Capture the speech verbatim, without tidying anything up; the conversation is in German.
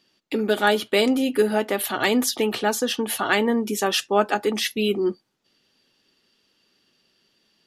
Im Bereich Bandy gehört der Verein zu den klassischen Vereinen dieser Sportart in Schweden.